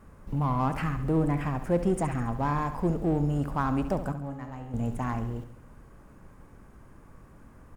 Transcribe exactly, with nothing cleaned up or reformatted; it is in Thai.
หมอถามดูนะคะเพื่อที่จะหาว่าคุณอูมีความวิตกกังวลอะไรอยู่ในใจ